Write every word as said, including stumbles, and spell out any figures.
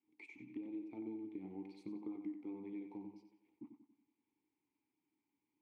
Küçücük bir yer yeterli olurdu yani. Ortasında o kadar büyük bir alana gerek olmaz.